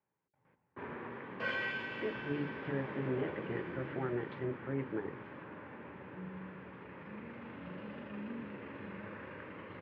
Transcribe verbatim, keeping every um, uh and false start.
This leads to a significant performance improvement.